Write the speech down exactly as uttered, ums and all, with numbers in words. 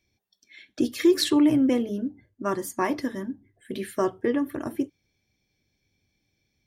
Die Kriegsschule in Berlin war des Weiteren für die Fortbildung von Offizieren